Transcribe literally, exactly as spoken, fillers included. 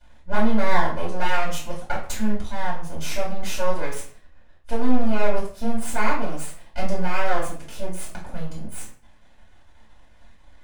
One and all, they lounged with upturned palms and shrugging shoulders, filling the air with keen sobbings and denials of the kid's acquaintance.